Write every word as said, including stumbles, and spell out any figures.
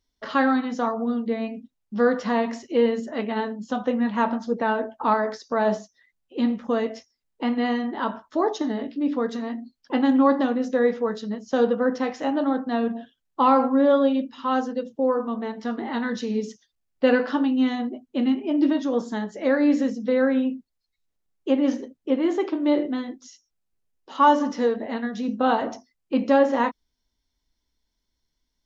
Chiron is our wounding. Vertex is, again, something that happens without our express input. And then uh, fortunate, it can be fortunate. And then North Node is very fortunate. So the vertex and the North Node are really positive forward momentum energies that are coming in in an individual sense. Aries is very, it is, it is a commitment, positive energy, but it does act